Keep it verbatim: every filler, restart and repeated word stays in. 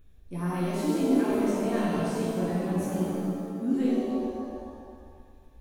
Jeg jeg synes egentlig, det er ret fascinerende at se, hvordan man sådan udvikler